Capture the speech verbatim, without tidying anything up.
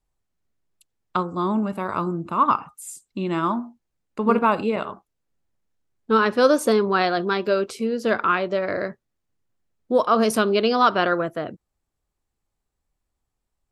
alone with our own thoughts, you know? But what about you? No, I feel the same way. Like my go-tos are either, well, okay, so I'm getting a lot better with it.